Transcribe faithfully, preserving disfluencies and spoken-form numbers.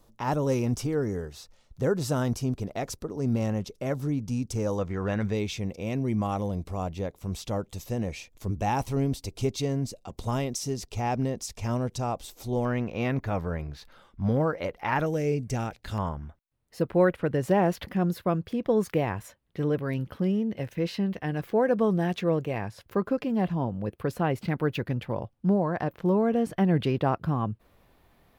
Adelaide Interiors. Their design team can expertly manage every detail of your renovation and remodeling project from start to finish. From bathrooms to kitchens, appliances, cabinets, countertops, flooring, and coverings. More at Adelaide dot com. Support for The Zest comes from Peoples Gas, delivering clean, efficient, and affordable natural gas for cooking at home with precise temperature control. More at Floridas Energy dot com.